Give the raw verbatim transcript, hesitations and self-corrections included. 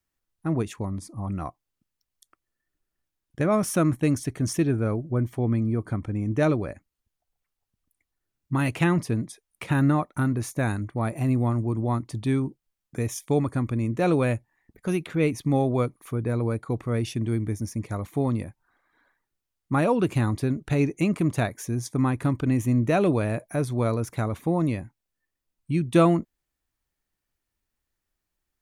and which ones are not. There are some things to consider though when forming your company in Delaware. My accountant cannot understand why anyone would want to do this, form a company in Delaware, because it creates more work for a Delaware corporation doing business in California. My old accountant paid income taxes for my companies in Delaware as well as California. You don't